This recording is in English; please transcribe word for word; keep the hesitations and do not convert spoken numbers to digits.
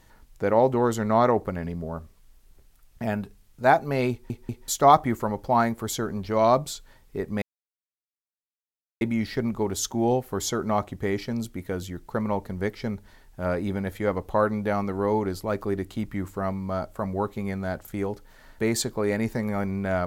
that all doors are not open anymore. And that may stop you from applying for certain jobs. It may maybe you shouldn't go to school for certain occupations because your criminal conviction, uh, even if you have a pardon down the road, is likely to keep you from uh, from working in that field. Basically, anything in uh,